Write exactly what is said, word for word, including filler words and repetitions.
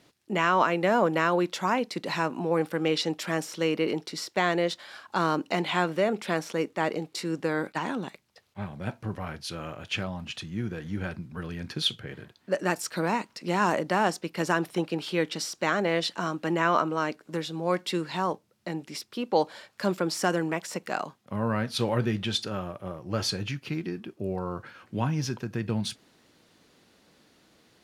Now I know. Now we try to have more information translated into Spanish um, and have them translate that into their dialect. Wow, that provides a, a challenge to you that you hadn't really anticipated. Th- that's correct. Yeah, it does, because I'm thinking here just Spanish, um, but now I'm like, there's more to help. And these people come from southern Mexico. All right. So are they just uh, uh, less educated, or why is it that they don't speak?